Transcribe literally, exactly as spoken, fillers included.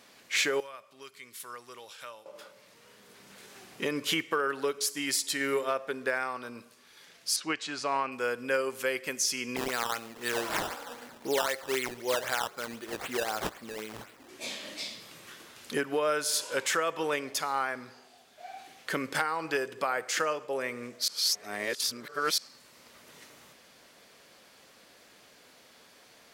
show up looking for a little help. Innkeeper looks these two up and down and switches on the no vacancy neon. Is likely what happened, if you ask me. It was a troubling time, compounded by troubling science.